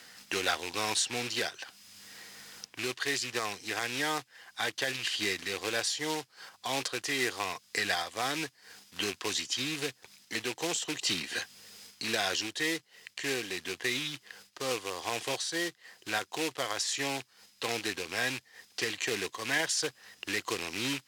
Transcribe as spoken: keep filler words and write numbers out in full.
de l'arrogance mondiale. Le président iranien a qualifié les relations entre Téhéran et la Havane de positives et de constructives. Il a ajouté que les deux pays peuvent renforcer la coopération dans des domaines tels que le commerce, l'économie